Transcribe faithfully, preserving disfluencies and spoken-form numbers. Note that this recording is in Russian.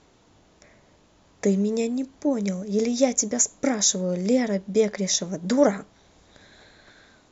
ты меня не понял или я тебя спрашиваю лера бекрешева дура